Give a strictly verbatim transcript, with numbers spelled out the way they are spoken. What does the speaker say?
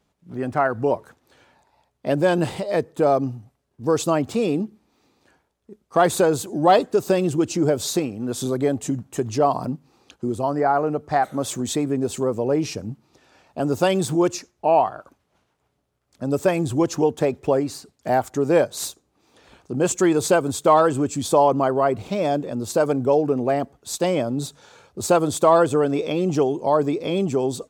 the entire book. And then at um, verse nineteen, Christ says, write the things which you have seen. This is again to, to John, who was on the island of Patmos receiving this revelation, and the things which are, and the things which will take place after this. The mystery of the seven stars which you saw in my right hand, and the seven golden lampstands. The seven stars are in the angel are the angels